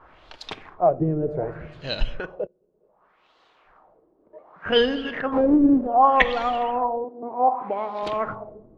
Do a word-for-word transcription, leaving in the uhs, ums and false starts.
Oh, damn, that's right. Yeah.